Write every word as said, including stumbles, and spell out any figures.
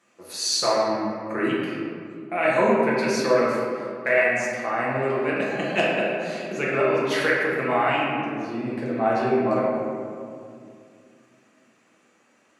some Greek. I hope it just sort of bends time a little bit. It's like a little trick of the mind, as you can imagine. What